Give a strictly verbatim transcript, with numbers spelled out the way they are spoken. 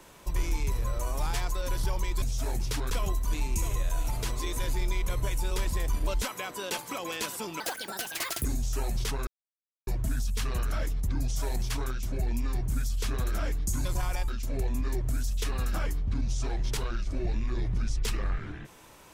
I asked her to show me the dope feel. She said she need to pay tuition, but drop down to the floor and assume the fucking position. Do something strange, little piece of change. Hey. Do something strange for a little piece of change. Hey. Do something strange for a little piece of change. Hey. Do something strange for a little piece of change.